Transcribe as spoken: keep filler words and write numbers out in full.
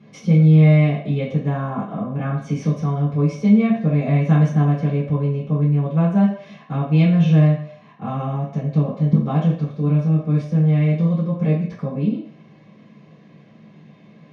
Poistenie je teda v rámci sociálneho poistenia, ktoré aj zamestnávateľ je povinný, povinný odvádzať. A vieme, že a tento, tento budget tohto úrazového poistenia je dlhodobo prebytkový.